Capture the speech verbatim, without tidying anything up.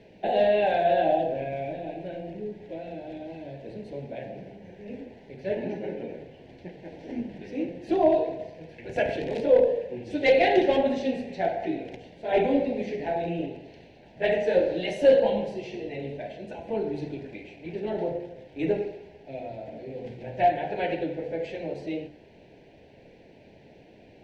Doesn't sound bad. Exactly. See? So, perception. So, so there can be compositions which have three notes. So I don't think we should have any, that it's a lesser composition in any fashion. It's after all musical creation. It is not about either uh, you know, mathematical perfection or saying